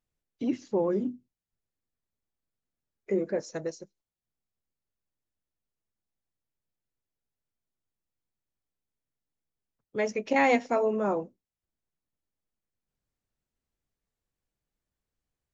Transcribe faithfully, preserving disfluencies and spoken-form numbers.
E foi, eu quero saber essa. Mas o que que a Aya falou mal?